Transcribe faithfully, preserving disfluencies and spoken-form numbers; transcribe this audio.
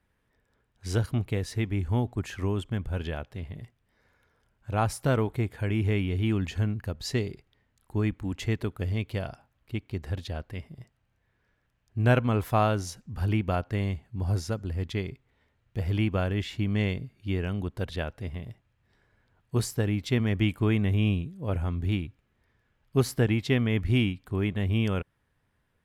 जख्म कैसे भी हों कुछ रोज़ में भर जाते हैं। रास्ता रोके खड़ी है यही उलझन कब से, कोई पूछे तो कहें क्या कि किधर जाते हैं। नर्म अल्फाज, भली बातें, मुहज़्ज़ब लहजे, पहली बारिश ही में ये रंग उतर जाते हैं। उस दरीचे में भी कोई नहीं और हम भी, उस दरीचे में भी कोई नहीं और